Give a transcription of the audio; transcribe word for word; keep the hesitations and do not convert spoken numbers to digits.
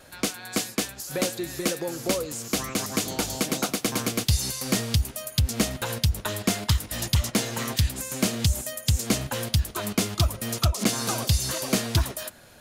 Best with Billabong boys.